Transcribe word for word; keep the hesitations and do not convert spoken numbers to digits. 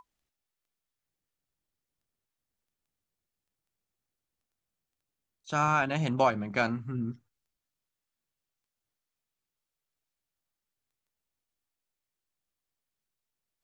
ใช่อันนะเห็นบ่อยเหมือนกันอืม